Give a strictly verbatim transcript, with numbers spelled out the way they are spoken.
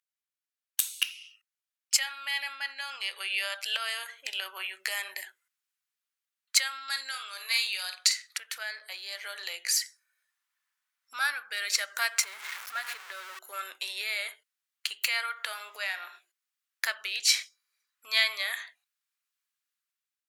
Cam mene ma nonge oyot loyo i lobo Uganda? Cam ma nongone yot tutwal aye Rolex. Man obedo capati ma kidolo kwon iye kiketo tong gweno, kabic, nyanya